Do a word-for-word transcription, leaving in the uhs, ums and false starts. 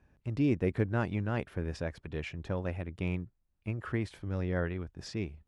Indeed, they could not unite for this expedition till they had gained increased familiarity with the sea.